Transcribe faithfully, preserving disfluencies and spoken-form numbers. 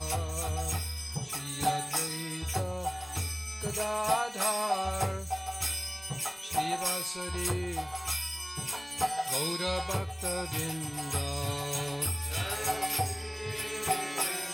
Shri Advaita Gadadhar Shri Vasudeva Gaura Bhakta Vrinda